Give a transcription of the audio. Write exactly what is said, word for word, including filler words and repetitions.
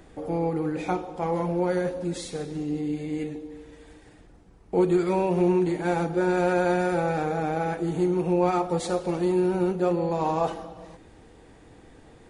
يقول الحق وهو يهدي السبيل ادعوهم لآبائهم هو أقسط عند الله